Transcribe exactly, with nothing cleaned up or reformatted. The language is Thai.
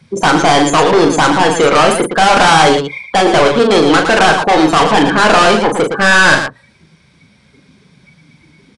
สามแสนสองหมื่นสามพันสี่ร้อยสิบเก้ารายตั้งแต่วันที่หนึ่งมกราคมสองพันห้าร้อยหกสิบห้า